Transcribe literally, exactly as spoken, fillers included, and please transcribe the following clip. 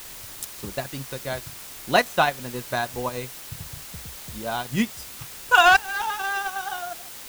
So with that being said, guys, let's dive into this bad boy. Yeah, yeet.